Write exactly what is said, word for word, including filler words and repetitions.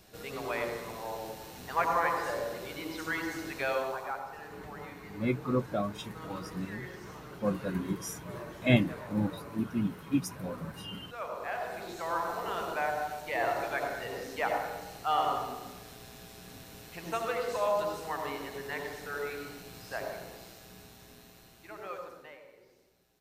being away from home. And like Brian said, if you need some reasons to go, I got ten for you. Lake Grove Township was named for the lakes and groves within its borders. So, as we start, I want to back, yeah, let's go back to this. Yeah. Um, can somebody solve this for me in the next thirty seconds?